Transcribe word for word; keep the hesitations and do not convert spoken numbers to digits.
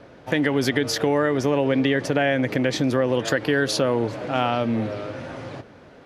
I think it was a good score. It was a little windier today and the conditions were a little trickier, so um,